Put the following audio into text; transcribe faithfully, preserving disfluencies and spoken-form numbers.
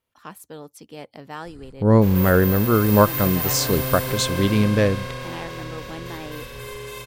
hospital to get evaluated. Rome, I remember remarked on the silly practice of reading in bed. And I remember one night